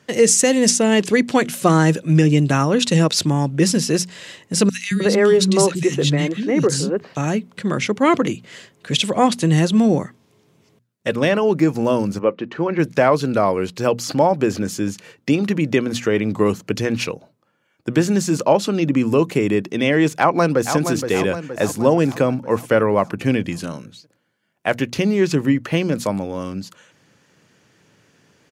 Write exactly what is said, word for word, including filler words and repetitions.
is setting aside three point five million dollars to help small businesses in some of the areas, the areas most, most disadvantaged, disadvantaged neighborhoods, neighborhoods by commercial property. Christopher Austin has more. Atlanta will give loans of up to two hundred thousand dollars to help small businesses deemed to be demonstrating growth potential. The businesses also need to be located in areas outlined by outlined census by, data by, as low-income or federal opportunity zones. After ten years of repayments on the loans,